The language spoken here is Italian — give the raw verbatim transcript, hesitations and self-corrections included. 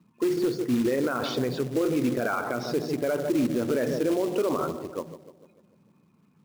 Questo stile nasce nei sobborghi di Caracas e si caratterizza per essere molto romantico.